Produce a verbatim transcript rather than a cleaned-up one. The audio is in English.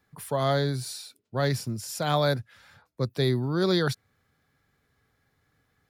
fries, rice, and salad, but they really are